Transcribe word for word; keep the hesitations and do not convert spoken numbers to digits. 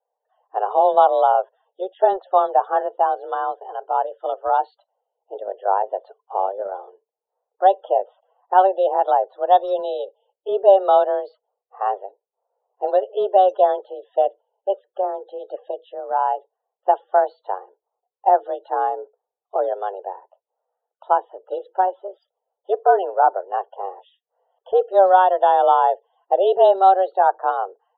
and a whole lot of love, you transformed a hundred thousand miles and a body full of rust into a drive that's all your own. Brake kits, L E D headlights, whatever you need, eBay Motors has it. And with eBay Guaranteed Fit, it's guaranteed to fit your ride the first time, every time, or your money back. Plus, at these prices, you're burning rubber, not cash. Keep your ride or die alive at ebay motors dot com.